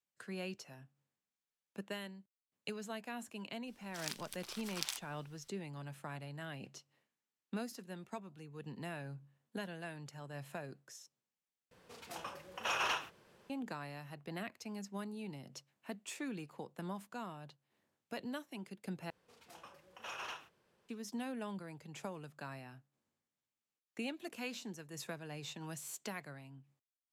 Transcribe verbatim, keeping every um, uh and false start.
creator. But then, it was like asking any parent what their teenage child was doing on a Friday night. Most of them probably wouldn't know, let alone tell their folks. He and Gaia had been acting as one unit, had truly caught them off guard, but nothing could compare. She was no longer in control of Gaia. The implications of this revelation were staggering.